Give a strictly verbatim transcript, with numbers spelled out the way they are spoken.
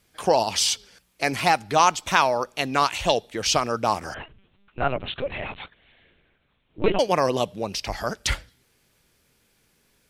cross and have God's power and not help your son or daughter. None of us could have. We don't want our loved ones to hurt.